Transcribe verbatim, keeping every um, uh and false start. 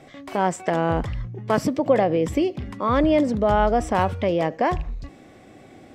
కాస్త పసుపు కూడా వేసి ఆనియన్స్ బాగా సాఫ్ట్ అయ్యాక